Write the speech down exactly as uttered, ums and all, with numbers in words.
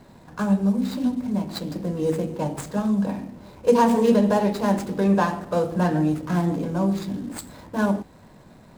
our emotional connection to the music gets stronger. It has an even better chance to bring back both memories and emotions. Now,